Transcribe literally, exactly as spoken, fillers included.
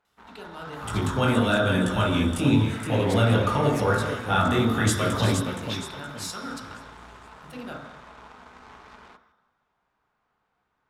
Between twenty eleven and twenty eighteen, while the millennial cohort, uh, they increased by twenty percent.